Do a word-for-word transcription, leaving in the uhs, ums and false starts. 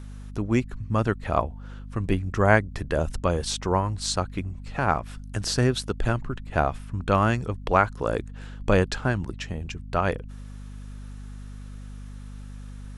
the weak mother cow from being dragged to death by a strong sucking calf, and saves the pampered calf from dying of blackleg by a timely change of diet.